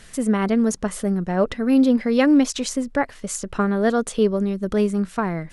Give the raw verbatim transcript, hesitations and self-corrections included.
Missus Madden was bustling about, arranging her young mistress's breakfast upon a little table near the blazing fire.